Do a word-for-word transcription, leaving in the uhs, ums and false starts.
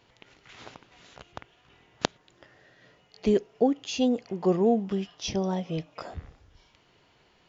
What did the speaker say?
ты очень грубый человек